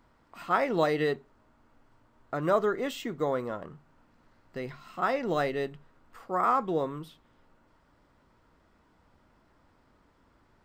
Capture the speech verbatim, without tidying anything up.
highlighted another issue going on. They highlighted problems